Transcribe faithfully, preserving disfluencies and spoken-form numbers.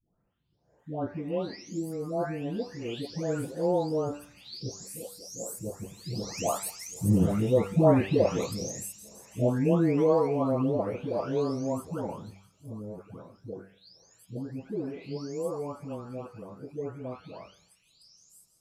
Like you won't, you imagine a liquid that carries all the... And you have twenty separate there. And when you roll one on the other, it's like rolling one coin on the other side. And you can see it, when you roll one coin on the other side, it goes like that.